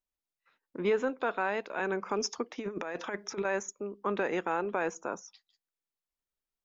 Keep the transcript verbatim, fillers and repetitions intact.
Wir sind bereit, einen konstruktiven Beitrag zu leisten, und der Iran weiß das.